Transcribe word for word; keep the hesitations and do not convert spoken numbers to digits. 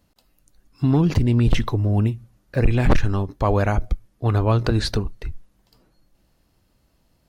Molti nemici comuni rilasciano power-up una volta distrutti.